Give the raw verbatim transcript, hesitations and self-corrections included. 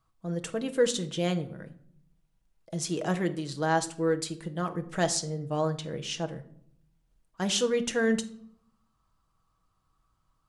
On the twenty-first of January, as he uttered these last words, he could not repress an involuntary shudder. I shall return to...